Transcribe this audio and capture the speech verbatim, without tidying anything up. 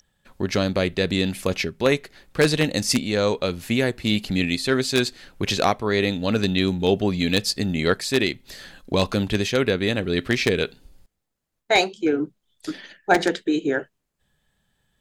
We're joined by Debian Fletcher Blake, President and C E O of V I P Community Services, which is operating one of the new mobile units in New York City. Welcome to the show, Debian. I really appreciate it. Thank you. Pleasure to be here.